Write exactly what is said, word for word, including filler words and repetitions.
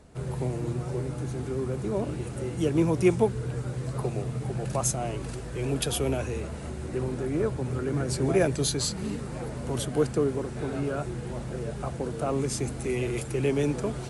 con, con este centro educativo este, y al mismo tiempo, como, como pasa en, en muchas zonas de, de Montevideo, con problemas de seguridad. Entonces, por supuesto que correspondía eh, aportarles este, este elemento.